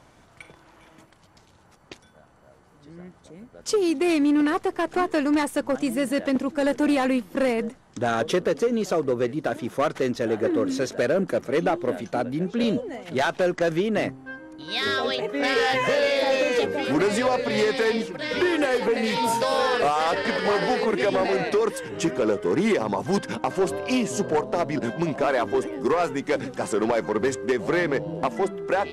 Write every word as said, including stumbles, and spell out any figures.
Ce idee minunată ca toată lumea să cotizeze pentru călătoria lui Fred! Da, cetățenii s-au dovedit a fi foarte înțelegători. Să sperăm că Fred a profitat din plin. Iată-l că vine! Ia uitați! Bună ziua, prieteni! Bine ai venit! Ah, cât mă bucur că m-am întors! Ce călătorie am avut! A fost insuportabil! Mâncarea a fost groaznică, ca să nu mai vorbesc de vreme! A fost prea